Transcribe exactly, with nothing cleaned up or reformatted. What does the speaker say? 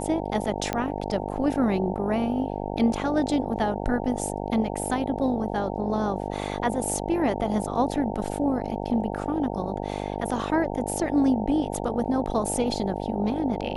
depicts it as a tract of quivering gray, intelligent without purpose, and excitable without love, as a spirit that has altered before it can be chronicled, as a heart that certainly beats but with no pulsation of humanity.